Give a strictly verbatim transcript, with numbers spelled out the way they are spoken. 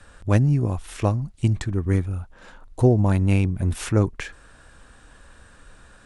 When you are flung into the river, call my name and float.